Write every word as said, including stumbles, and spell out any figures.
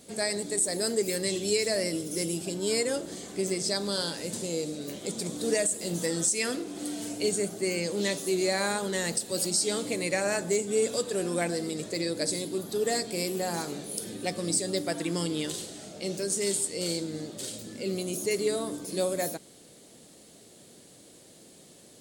Está en este salón de Leonel Viera, del, del ingeniero, que se llama este, Estructuras en Tensión. Es este, una actividad, una exposición generada desde otro lugar del Ministerio de Educación y Cultura, que es la, la Comisión de Patrimonio. Entonces, eh, el Ministerio logra